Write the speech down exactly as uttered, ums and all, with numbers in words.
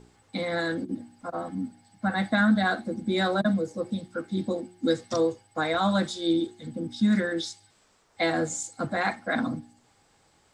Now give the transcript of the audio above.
And um, when I found out that the B L M was looking for people with both biology and computers as a background,